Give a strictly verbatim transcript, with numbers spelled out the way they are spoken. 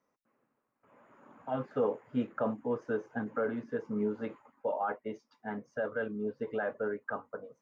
Also, he composes and produces music for artists and several music library companies.